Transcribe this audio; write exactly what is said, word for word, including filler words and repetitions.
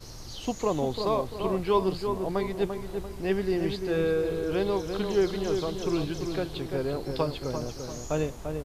Supra'nın olsa turuncu alırsın ama gidip ne bileyim işte Renault Clio'ya biniyorsan turuncu dikkat çeker ya, utanç kaynağı. Hani hani